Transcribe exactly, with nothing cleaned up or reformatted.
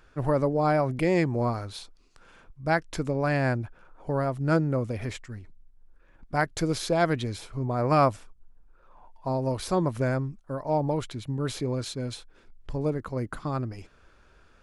where the wild game was, back to the land whereof none know the history, back to the savages whom I love, although some of them are almost as merciless as political economy.